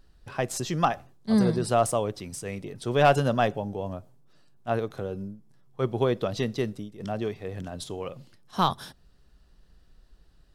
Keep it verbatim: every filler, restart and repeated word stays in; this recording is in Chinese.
还持续卖，嗯、这个就是要稍微谨慎一点，除非他真的卖光光了，那就可能会不会短线见低点，那就也很难说了。好。